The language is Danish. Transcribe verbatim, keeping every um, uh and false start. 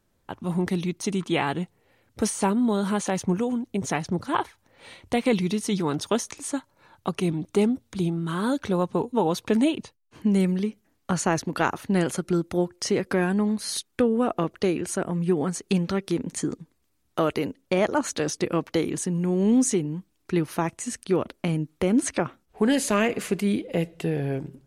hvor hun kan lytte til dit hjerte. På samme måde har seismologen en seismograf, der kan lytte til jordens rystelser, og gennem dem blive meget klogere på vores planet. Nemlig, og seismografen er altså blevet brugt til at gøre nogle store opdagelser om jordens indre gennem tiden. Og den allerstørste opdagelse nogensinde blev faktisk gjort af en dansker. Hun er sej, fordi at øh,